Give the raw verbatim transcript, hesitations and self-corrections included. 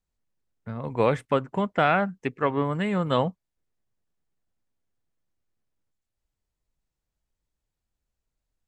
Não, eu gosto, pode contar, não tem problema nenhum, não.